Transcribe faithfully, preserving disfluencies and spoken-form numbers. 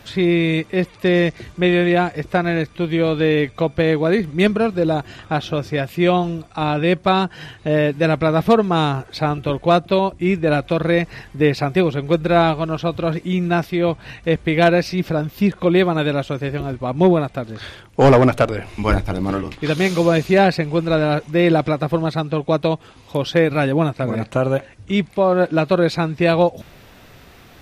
Si este mediodía están en el estudio de COPE Guadix miembros de la asociación ADEPA, eh, de la plataforma San Torcuato y de la Torre de Santiago. Se encuentra con nosotros Ignacio Espigares y Francisco Liébana de la asociación ADEPA. Muy buenas tardes. Hola, buenas tardes. Buenas tardes, Manolo. Y también, como decía, se encuentra de la, de la plataforma San Torcuato José Raya. Buenas tardes. Buenas tardes. Y por la Torre de Santiago,